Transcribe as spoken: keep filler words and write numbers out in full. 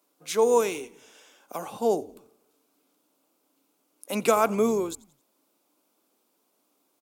joy, our hope. And God moves.